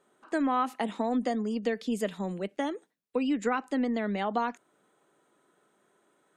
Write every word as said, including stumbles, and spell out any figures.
drop them off at home, then leave their keys at home with them, or you drop them in their mailbox